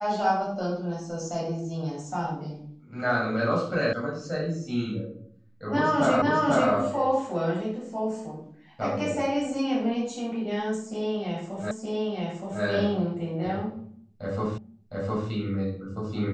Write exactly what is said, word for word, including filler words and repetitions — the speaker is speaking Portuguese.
engajava tanto nessas sériezinhas, sabe? Não, não menospreza, chama de sériezinha. Eu Não, é um je- gostava, não, é um jeito gostava. fofo, é um jeito fofo. É Tá porque bom. sériezinha, é bonitinho, criancinha, é fofinha, é É, fofinho, entendeu? é, fof, é fofinho mesmo, é fofinho.